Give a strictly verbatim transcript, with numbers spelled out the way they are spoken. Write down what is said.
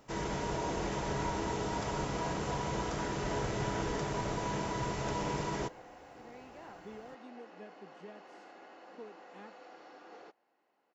The argument that the Jets put at